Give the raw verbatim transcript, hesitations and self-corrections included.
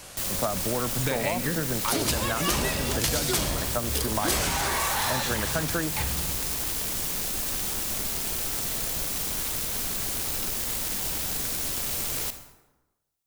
Uh, border patrol officers and told them not to listen to judges when it comes to migrants entering the country.